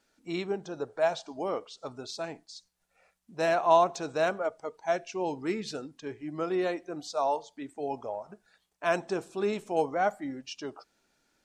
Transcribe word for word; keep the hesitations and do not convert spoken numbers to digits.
even to the best works of the saints. There are to them a perpetual reason to humiliate themselves before God and to flee for refuge to Christ.